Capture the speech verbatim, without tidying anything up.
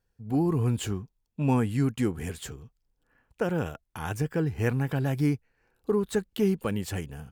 Bore हुन्छु म YouTube हेर्छु, तर आजकल हेर्नका लागि रोचक केही पनि छैन।